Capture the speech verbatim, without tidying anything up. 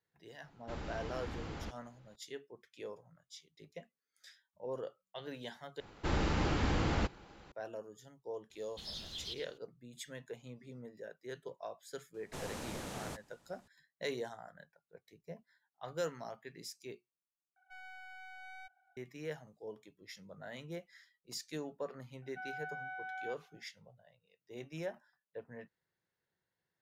दिया है, हमारा पहला जो रुझान होना चाहिए पुट की ओर होना चाहिए, ठीक है। और अगर यहाँ का पहला रुझान कॉल की ओर होना चाहिए, अगर बीच में कहीं भी मिल जाती है तो आप सिर्फ वेट करेंगे यहाँ आने तक का या यहाँ आने तक का, ठीक है। अगर मार्केट इसके देती है हम कॉल की पोजीशन बनाएंगे, इसके ऊपर नहीं देती है तो हम पुट की ओर पोजीशन बनाएंगे। दे दिया डेफिनेटली